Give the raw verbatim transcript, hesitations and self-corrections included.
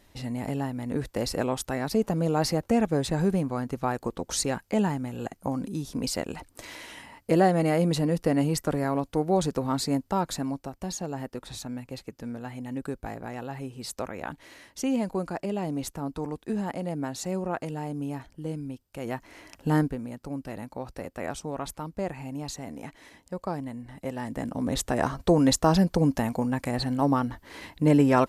sen ja eläimen yhteiselosta ja siitä, millaisia terveys- ja hyvinvointivaikutuksia eläimelle on ihmiselle. Eläimen ja ihmisen yhteinen historia ulottuu vuosituhansien taakse, mutta tässä lähetyksessä me keskitymme lähinnä nykypäivään ja lähihistoriaan. Siihen, kuinka eläimistä on tullut yhä enemmän seuraeläimiä, lemmikkejä, lämpimien tunteiden kohteita ja suorastaan perheenjäseniä. Jokainen eläinten omistaja tunnistaa sen tunteen, kun näkee sen oman nelijalkaisen